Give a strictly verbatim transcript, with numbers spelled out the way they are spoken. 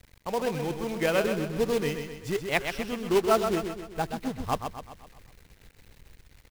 আমাদের নতুন গ্যালারির উদ্বোধনে যে একশো জন লোক আসবে তা কি কেউ ভাব